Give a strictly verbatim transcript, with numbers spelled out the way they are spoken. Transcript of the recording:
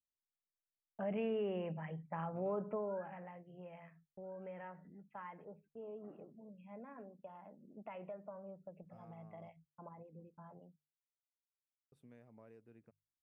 अरे भाई साहब, वो तो अलग ही है। वो मेरा सारे उसके है ना, क्या टाइटल सॉन्ग ही उसका कितना बेहतर हाँ, है, हमारी अधूरी कहानी। उसमें हमारी अधूरी कहानी